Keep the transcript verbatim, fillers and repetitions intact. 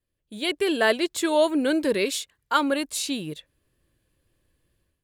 ییٚتہِ للہِ چوو نُندٕ ریش امرٮ۪ت شیٖر۔